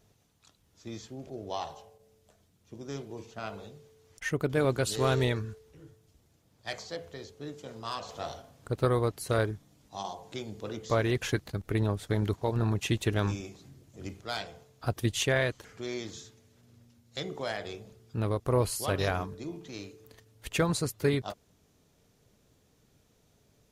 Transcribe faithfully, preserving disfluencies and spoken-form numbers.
Шукадева Госвами, которого царь Парикшит принял своим духовным учителем, отвечает на вопрос царя, в чем состоит